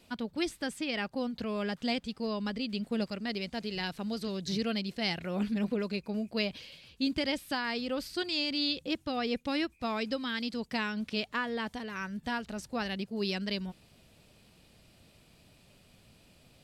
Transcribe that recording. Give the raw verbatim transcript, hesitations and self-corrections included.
questa sera contro l'Atletico Madrid in quello che ormai è diventato il famoso girone di ferro, almeno quello che comunque interessa i rossoneri, e poi e poi e poi domani tocca anche all'Atalanta, altra squadra di cui andremo